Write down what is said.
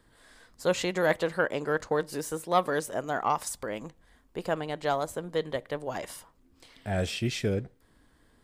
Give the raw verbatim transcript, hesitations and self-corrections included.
So she directed her anger towards Zeus's lovers and their offspring, becoming a jealous and vindictive wife. As she should.